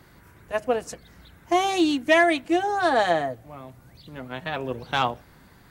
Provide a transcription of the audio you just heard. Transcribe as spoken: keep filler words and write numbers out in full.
That's what it's... Hey, very good. Well, you know, I had a little help.